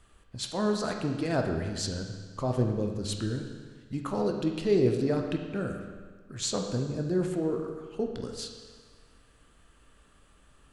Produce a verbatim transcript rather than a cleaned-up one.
As far as I can gather, he said, coughing above the spirit, you call it decay of the optic nerve, or something, and therefore hopeless.